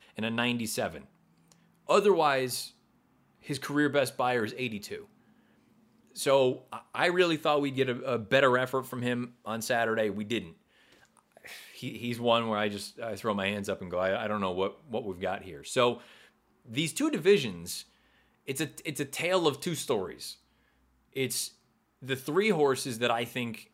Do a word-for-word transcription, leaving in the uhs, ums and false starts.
and a ninety-seven. Otherwise, his career best Bayer is eighty-two. So I really thought we'd get a, a better effort from him on Saturday. We didn't. He, he's one where I just I throw my hands up and go, I, I don't know what, what we've got here. So these two divisions, it's a it's a tale of two stories. It's the three horses that I think